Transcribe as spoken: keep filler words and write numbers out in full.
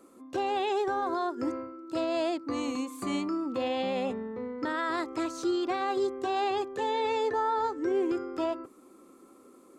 手を打って結んで、また開いて手を打って。